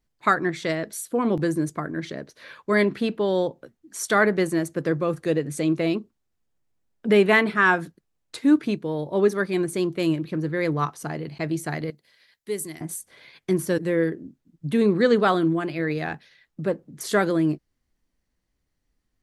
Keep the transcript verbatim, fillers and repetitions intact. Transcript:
partnerships, formal business partnerships, wherein people start a business, but they're both good at the same thing. They then have two people always working on the same thing, and it becomes a very lopsided, heavy-sided business. And so they're doing really well in one area, but struggling